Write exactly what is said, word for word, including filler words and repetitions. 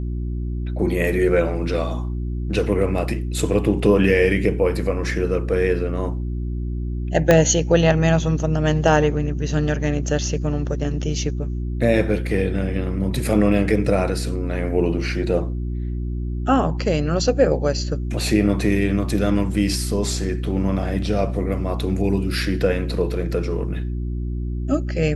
Alcuni aerei li avevano già, già programmati, soprattutto gli aerei che poi ti fanno uscire dal paese, no? E beh, sì, quelli almeno sono fondamentali, quindi bisogna organizzarsi con un po' di anticipo. Eh, perché eh, non ti fanno neanche entrare se non hai un volo d'uscita. Ah, ok, non lo sapevo questo. Ma sì, non ti, non ti danno il visto se tu non hai già programmato un volo d'uscita entro trenta giorni. Ok,